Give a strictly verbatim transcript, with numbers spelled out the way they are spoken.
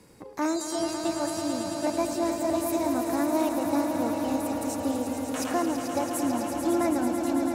安心してほしい。私はそれすらも考えてダンクを建設している。しかもふたつも今のうちに